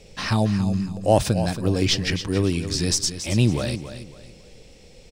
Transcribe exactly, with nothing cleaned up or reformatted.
how often that relationship really exists anyway.